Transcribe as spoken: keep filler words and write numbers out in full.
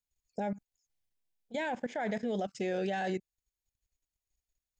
Um, yeah, for sure. I definitely would love to. Yeah, you